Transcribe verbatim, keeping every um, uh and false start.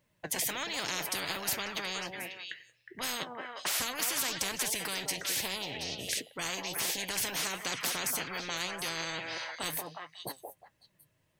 a testimonial after, I was wondering, well, how is his identity going to change, right? If he doesn't have that constant reminder of